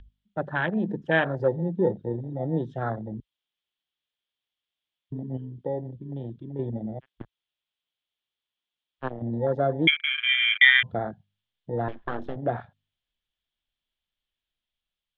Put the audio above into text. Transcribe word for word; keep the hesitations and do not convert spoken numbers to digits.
Mà Thái thì thực ra nó giống như kiểu cái món mì xào mình, ừm, tôm cái mì cái mì mà nó hàn theo gia vị và lá xào xong đảo.